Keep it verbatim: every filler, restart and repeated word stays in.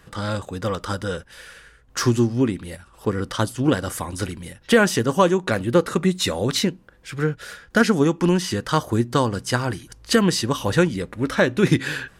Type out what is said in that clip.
他回到了他的出租屋里面，或者是他租来的房子里面。这样写的话就感觉到特别矫情，是不是？但是我又不能写他回到了家里，这么写吧好像也不太对。